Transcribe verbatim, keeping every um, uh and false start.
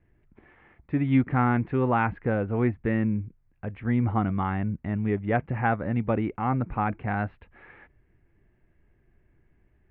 to the Yukon, to Alaska has always been a dream hunt of mine, and we have yet to have anybody on the podcast